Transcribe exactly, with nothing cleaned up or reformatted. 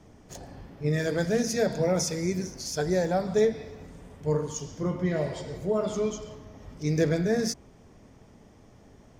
Y la independencia es poder seguir, salir adelante por sus propios esfuerzos. Independencia